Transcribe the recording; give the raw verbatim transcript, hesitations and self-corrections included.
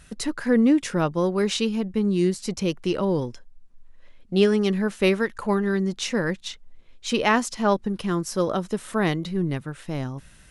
took her new trouble where she had been used to take the old. Kneeling in her favorite corner in the church, she asked help and counsel of the friend who never failed.